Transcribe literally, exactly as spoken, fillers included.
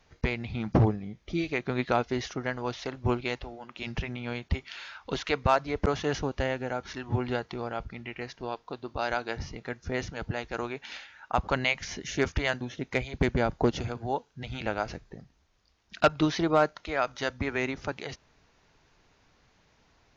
पे नहीं भूलनी, ठीक है, क्योंकि काफ़ी स्टूडेंट वो सिल भूल गए तो उनकी एंट्री नहीं हुई थी। उसके बाद ये प्रोसेस होता है, अगर आप सिल भूल जाते हो और आपकी एंट्री टेस्ट, तो आपको दोबारा अगर सेकंड फेज में अप्लाई करोगे, आपको नेक्स्ट शिफ्ट या दूसरी कहीं पे भी आपको जो है वो नहीं लगा सकते। अब दूसरी बात कि आप जब भी वेरीफाई